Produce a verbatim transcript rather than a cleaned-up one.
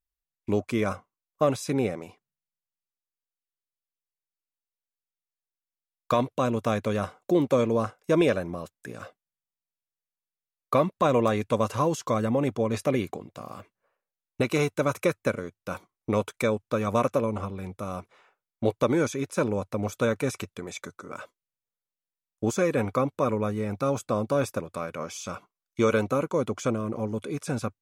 Lukija Anssi Niemi. Kamppailutaitoja, kuntoilua ja mielenmalttia. Kamppailulajit ovat hauskaa ja monipuolista liikuntaa. Ne kehittävät ketteryyttä, notkeutta ja vartalonhallintaa, mutta myös itseluottamusta ja keskittymiskykyä. Useiden kamppailulajien tausta on taistelutaidoissa, joiden tarkoituksena on ollut itsensä